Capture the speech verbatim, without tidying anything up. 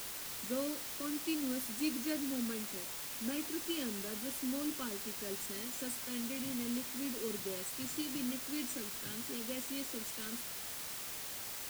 जो continuous zigzag moment है। Matter के अंदर जो स्मॉल पार्टिकल्स हैं सस्पेंडेड इन ए लिक्विड और गैस, किसी भी लिक्विड सब्सटेंस या गैसीय सब्सटेंस